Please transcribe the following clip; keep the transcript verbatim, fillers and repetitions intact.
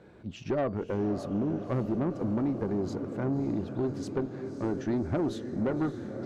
Each job is moved, uh, the amount of money that his family is willing to spend on a dream house. Remember,